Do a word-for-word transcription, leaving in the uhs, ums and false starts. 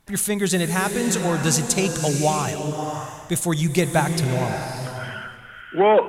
your fingers and it happens, or does it take a while before you get back to normal? Well,